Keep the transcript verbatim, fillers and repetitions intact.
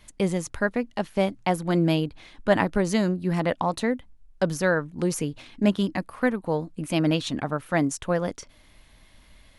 is as perfect a fit as when made, but I presume you had it altered?" observed Lucy, making a critical examination of her friend's toilet.